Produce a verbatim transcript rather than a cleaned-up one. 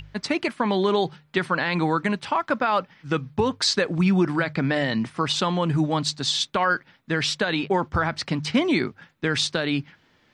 Now, take it from a little different angle. We're going to talk about the books that we would recommend for someone who wants to start their study or perhaps continue their study.